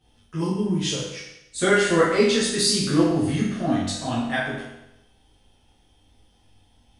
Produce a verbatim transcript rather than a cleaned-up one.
Global research. Search for H S B C Global Viewpoint on Apple